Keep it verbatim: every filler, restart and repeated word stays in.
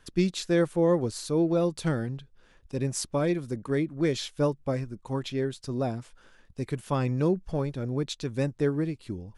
Speech, therefore, was so well turned, that in spite of the great wish felt by the courtiers to laugh, they could find no point on which to vent their ridicule.